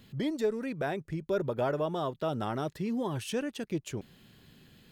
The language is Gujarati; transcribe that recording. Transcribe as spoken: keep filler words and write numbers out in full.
બિનજરૂરી બેંક ફી પર બગાડવામાં આવતા નાણાંથી હું આશ્ચર્યચકિત છું.